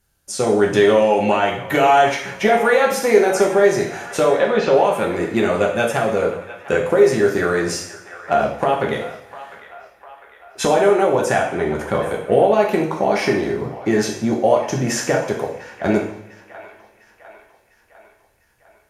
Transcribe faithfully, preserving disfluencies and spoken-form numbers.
So ridiculous. Oh my gosh. Jeffrey Epstein, that's so crazy. So every so often, you know, that, that's how the, the crazier theories uh, propagate. So I don't know what's happening with COVID. All I can caution you is you ought to be skeptical. And the